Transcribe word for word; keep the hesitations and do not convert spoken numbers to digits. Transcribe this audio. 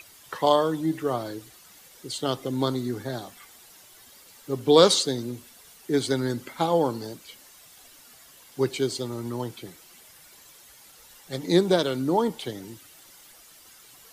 car you drive. It's not the money you have. The blessing is an empowerment, which is an anointing. And in that anointing,